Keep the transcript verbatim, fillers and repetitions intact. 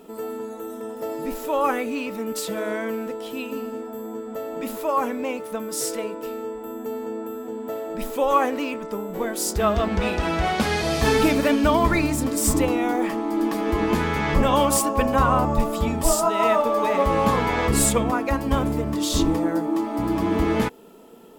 Before I even turn the key, before I make the mistake, before I lead with the worst of me, give them no reason to stare, no slipping up if you slip away. So I got nothing to share.